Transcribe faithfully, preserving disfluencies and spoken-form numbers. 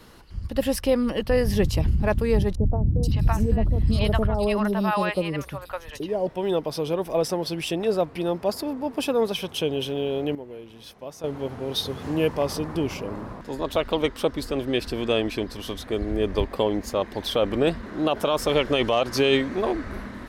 Przede wszystkim to jest życie. Ratuje życie pasy. pasy niejednokrotnie, niejednokrotnie uratowałeś jednemu człowiekowi życie. Ja upominam pasażerów, ale sam osobiście nie zapinam pasów, bo posiadam zaświadczenie, że nie, nie mogę jeździć w pasach, bo po prostu nie pasy duszą. To znaczy, jakkolwiek przepis ten w mieście wydaje mi się troszeczkę nie do końca potrzebny. Na trasach jak najbardziej, no